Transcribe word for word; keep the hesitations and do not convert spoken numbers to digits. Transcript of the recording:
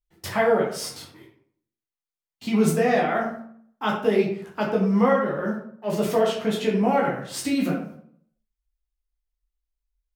terrorist. He was there at the, at the murder of the first Christian martyr, Stephen.